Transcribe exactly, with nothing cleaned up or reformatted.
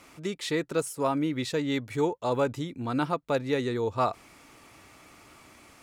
The ಕ್ಷೇತ್ರಸ್ವಾಮಿ ವಿಷಯೇಭ್ಯೋ ಅವಧಿ ಮನಃಪರ್ಯಯಯೋಃ।